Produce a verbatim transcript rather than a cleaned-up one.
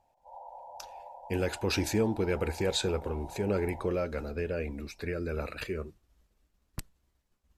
En la exposición puede apreciarse la producción agrícola, ganadera e industrial de la región.